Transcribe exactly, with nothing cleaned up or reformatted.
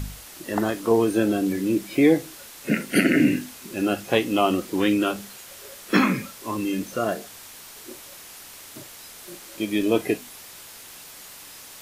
and that goes in underneath here, and that's tightened on with the wing nut on the inside. Give you a look at